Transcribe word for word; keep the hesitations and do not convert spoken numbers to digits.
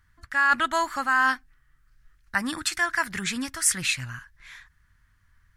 Blbouchová. Paní učitelka v družině to slyšela.